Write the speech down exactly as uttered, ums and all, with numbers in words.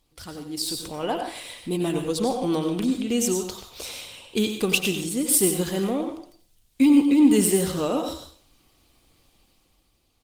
travailler ce point-là, mais malheureusement, on en oublie les autres. Et comme je te disais, c'est vraiment une, une des erreurs